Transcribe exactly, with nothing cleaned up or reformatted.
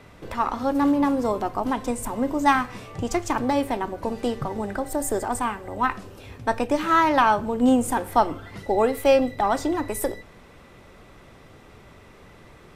thọ hơn năm mươi năm rồi và có mặt trên sáu mươi quốc gia thì chắc chắn đây phải là một công ty có nguồn gốc xuất xứ rõ ràng, đúng không ạ? Và cái thứ hai là một nghìn sản phẩm của Oriflame, đó chính là cái sự